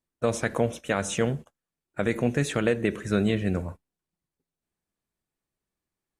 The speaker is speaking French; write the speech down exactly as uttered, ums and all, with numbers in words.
dans sa conspiration, avait compté sur l'aide des prisonniers génois.